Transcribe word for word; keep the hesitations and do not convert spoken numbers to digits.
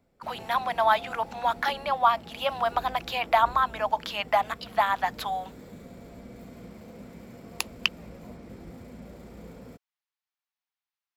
Kuina mwena wa Europe mwaka-inĩ wa ngiri ĩmwe magana kenda ma mĩrongo kenda na ithathatũ.